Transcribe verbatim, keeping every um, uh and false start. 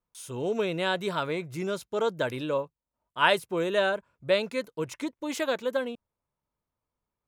स म्हयने आदीं हांवें एक जिनस परत धाडिल्लो, आयज पळयल्यार बँकेंत अचकीत पयशे घातले तांणी.